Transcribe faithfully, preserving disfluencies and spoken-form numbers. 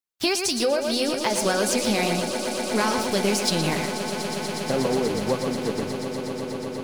Here's to your view as well as your hearing. Ralph Withers Junior Hello and welcome to the